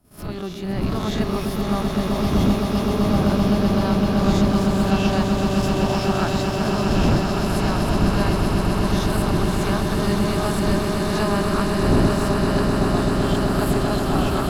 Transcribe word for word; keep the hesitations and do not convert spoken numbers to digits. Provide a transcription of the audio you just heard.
swojej rodziny i to właśnie wykorzystują tego właśnie to zastraszę, żeby oszukać. Dlatego też policja, tutaj średnia policja nie bardzo działa, ale są edukowani. Edukacja jest bardzo ważna.